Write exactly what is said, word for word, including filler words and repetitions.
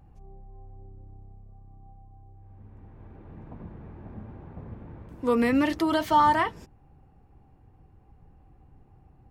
Wo müssen wir durchfahren?